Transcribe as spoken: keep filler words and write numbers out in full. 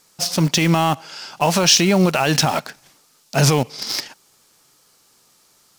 zum Thema Auferstehung und Alltag. Also